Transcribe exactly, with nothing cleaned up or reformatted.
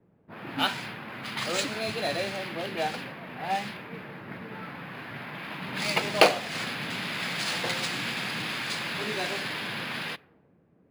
Hả? Ừ, nghe cái này đi, em bữa giờ. Đây. Nghe cái đó. Đi ra thôi.